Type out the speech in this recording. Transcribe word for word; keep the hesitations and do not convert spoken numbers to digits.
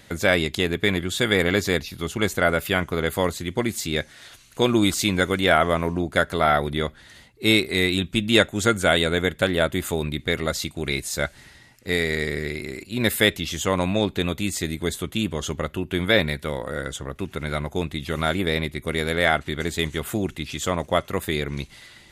Zaia chiede pene più severe, l'esercito sulle strade a fianco delle forze di polizia, con lui il sindaco di Abano Luca Claudio, e eh, il P D accusa Zaia di aver tagliato i fondi per la sicurezza. Eh, in effetti ci sono molte notizie di questo tipo, soprattutto in Veneto, eh, soprattutto ne danno conto i giornali veneti, Corriere delle Alpi per esempio, furti, ci sono quattro fermi.